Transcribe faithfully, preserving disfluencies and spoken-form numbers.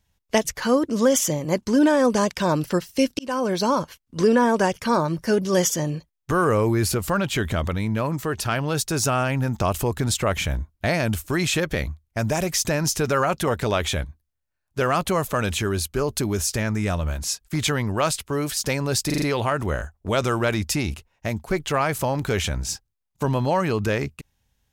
That's code LISTEN at Blue Nile dot com for fifty dollars off. Blue Nile dot com, code LISTEN. Burrow is a furniture company known for timeless design and thoughtful construction, and free shipping, and that extends to their outdoor collection. Their outdoor furniture is built to withstand the elements, featuring rust-proof stainless steel hardware, weather-ready teak, and quick-dry foam cushions. For Memorial Day,